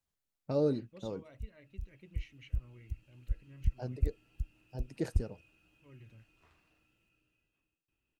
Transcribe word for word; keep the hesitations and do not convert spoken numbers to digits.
هقول بص، هقول هو اكيد اكيد اكيد مش مش امويه، انا متاكد انها مش امويه. هديك هديك اختيارات. قول لي طيب.